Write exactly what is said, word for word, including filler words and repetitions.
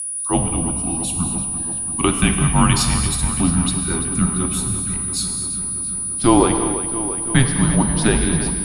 Probably nowhere close, really. But I think I've already seen just two flickers of that. There's absolutely no peace. So, like, basically what you're saying is,